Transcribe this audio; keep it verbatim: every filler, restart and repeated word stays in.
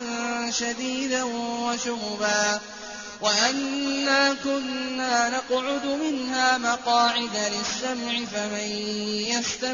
شديدا وشهبا وأنا كنا نقعد منها مقاعد للسمع فمن يستمع